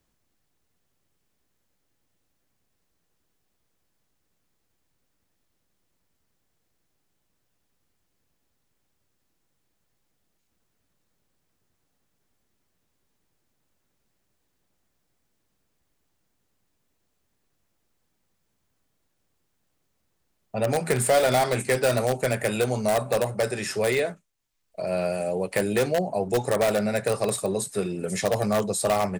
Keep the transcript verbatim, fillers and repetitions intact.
انا ممكن فعلا اعمل كده. انا ممكن اكلمه النهارده اروح بدري شويه، أه واكلمه، او بكره بقى، لان انا كده خلاص خلصت ال... مش هروح النهارده الصراحه.